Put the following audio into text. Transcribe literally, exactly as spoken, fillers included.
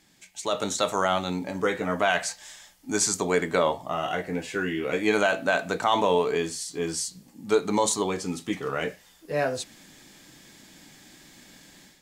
schlepping stuff around and, and breaking our backs, this is the way to go. Uh, I can assure you. Uh, you know that that the combo is is the the most of the weight's in the speaker, right? Yeah.